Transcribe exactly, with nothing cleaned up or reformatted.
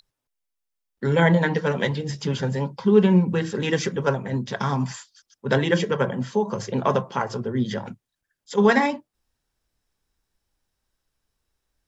learning and development institutions, including with leadership development, um, with a leadership development focus in other parts of the region. So when I